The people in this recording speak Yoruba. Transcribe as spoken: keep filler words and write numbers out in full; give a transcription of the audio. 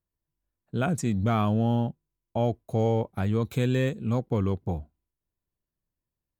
láti gba àwọn ọkọ̀ ayọ́kẹ́lẹ́ lọ́pọ̀lọpọ̀.